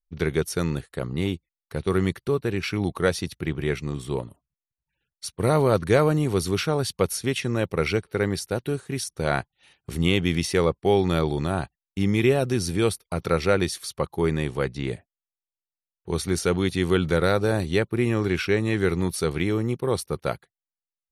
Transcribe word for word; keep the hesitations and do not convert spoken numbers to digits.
драгоценных камней, которыми кто-то решил украсить прибрежную зону. Справа от гавани возвышалась подсвеченная прожекторами статуя Христа, в небе висела полная луна, и мириады звезд отражались в спокойной воде. После событий в Эльдорадо я принял решение вернуться в Рио не просто так.